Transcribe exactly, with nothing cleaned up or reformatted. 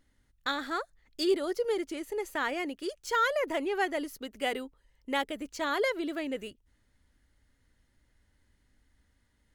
ఆహా! ఈ రోజు మీరు చేసిన సాయానికి చాలా ధన్యవాదాలు స్మిత్ గారూ. నాకది చాలా విలువైనది.